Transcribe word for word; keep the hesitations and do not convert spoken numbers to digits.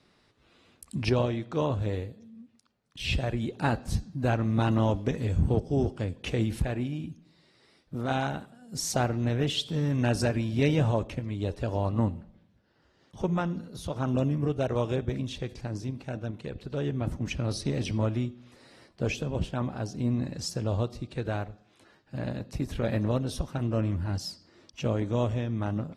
جایگاه شریعت در منابع حقوق کیفری و سرنوشت نظریه حاکمیت قانون. خب من سخنرانیم رو در واقع به این شکل تنظیم کردم که ابتدای مفهوم شناسی اجمالی داشته باشم از این اصطلاحاتی که در تیتر و عنوان سخنرانیم هست: جایگاه من...